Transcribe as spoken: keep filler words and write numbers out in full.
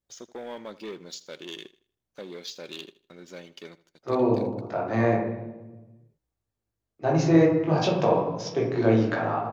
パソコンはまあゲームしたり、作業したり、デザイン系のことやったりみたいな。そうだね。何せ、まあちょっとスペックがいいから、